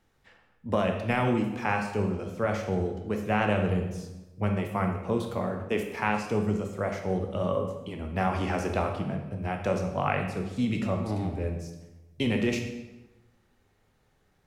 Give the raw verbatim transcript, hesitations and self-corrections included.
But now we've passed over the threshold with that evidence. When they find the postcard, they've passed over the threshold of, you know, now he has a document and that doesn't lie. And so he becomes mm-hmm. convinced in addition.